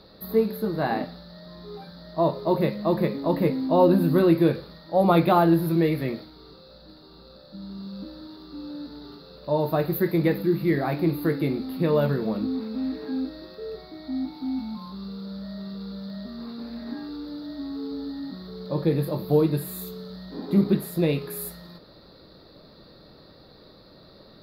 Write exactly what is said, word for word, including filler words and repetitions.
thinks of that? Oh, okay, okay, okay. Oh, this is really good. Oh my god, this is amazing. Oh, if I can freaking get through here, I can freaking kill everyone. Okay, just avoid the stupid snakes.